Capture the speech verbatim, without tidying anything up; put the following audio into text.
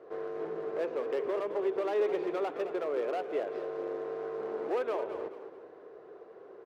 Eso, que corra un poquito el aire, que si no la gente no ve. Gracias. Bueno.